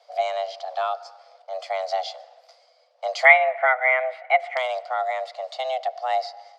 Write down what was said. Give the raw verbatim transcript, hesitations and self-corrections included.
Vanished, adopt, and transition. In training programs, its training programs continue to place